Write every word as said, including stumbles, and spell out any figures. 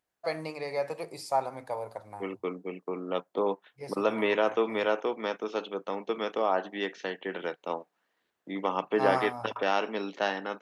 Pending रह गया था जो इस साल हमें कवर करना है। बिल्कुल, बिल्कुल। अब तो ये सब मतलब मेरा तो रहता है। मेरा तो मैं तो सच बताऊँ तो मैं तो आज भी एक्साइटेड रहता हूँ कि वहाँ पे जाके इतना हाँ, प्यार मिलता है ना